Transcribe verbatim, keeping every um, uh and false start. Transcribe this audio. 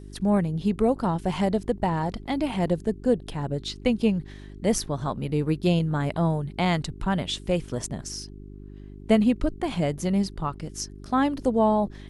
This morning he broke off a head of the bad and a head of the good cabbage, thinking, "This will help me to regain my own and to punish faithlessness." Then he put the heads in his pockets, climbed the wall,